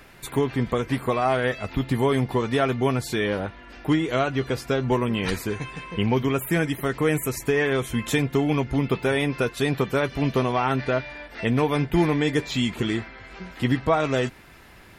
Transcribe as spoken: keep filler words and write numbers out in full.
Ascolto in particolare a tutti voi un cordiale buonasera. Qui Radio Castel Bolognese, in modulazione di frequenza stereo sui centouno virgola trenta, centotré virgola novanta e novantuno megacicli. Chi vi parla è